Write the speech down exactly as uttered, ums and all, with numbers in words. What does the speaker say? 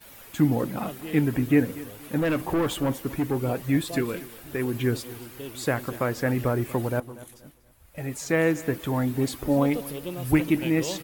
to Morgoth in the beginning. And then, of course, once the people got used to it, they would just sacrifice anybody for whatever reason. And it says that during this point, wickedness